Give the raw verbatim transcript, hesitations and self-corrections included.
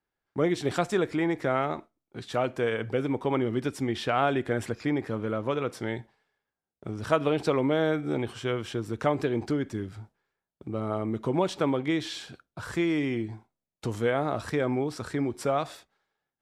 בוא נגיד, כשנכנסתי לקליניקה, שאלת באיזה מקום אני מביא את עצמי שעה להיכנס לקליניקה ולעבוד על עצמי, אז אחד הדברים שאתה לומד, אני חושב שזה קאונטר אינטואיטיב. במקומות שאתה מרגיש הכי טובע, הכי עמוס, הכי מוצף,